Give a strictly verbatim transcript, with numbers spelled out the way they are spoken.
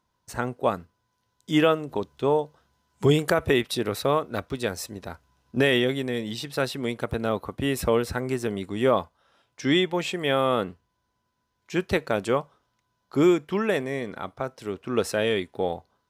상권 이런 곳도 무인 카페 입지로서 나쁘지 않습니다. 네, 여기는 이십사 시 무인 카페 나우커피 서울 상계점이고요. 주위 보시면 주택가죠. 그 둘레는 아파트로 둘러싸여 있고